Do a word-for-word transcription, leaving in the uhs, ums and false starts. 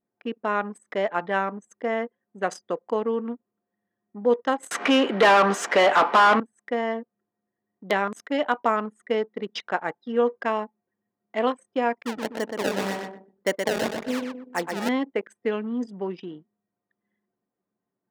Botasky pánské a dámské za sto korun, botasky dámské a pánské, dámské a pánské trička a tílka, elastiáky teplé, teplky a jiné textilní zboží.